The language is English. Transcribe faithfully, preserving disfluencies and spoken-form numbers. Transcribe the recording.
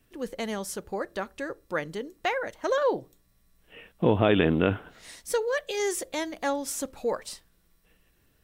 With N L Support, Doctor Brendan Barrett. Hello. Oh, hi, Linda. So what is N L Support?